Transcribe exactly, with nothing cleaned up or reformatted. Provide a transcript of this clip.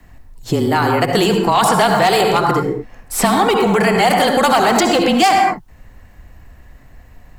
எல்லா இடத்துலயும் காசுதான் வேலையை பாக்குது. சாமி கும்பிடுற நேரத்துல கூடவா லஞ்சம் கேட்பீங்க?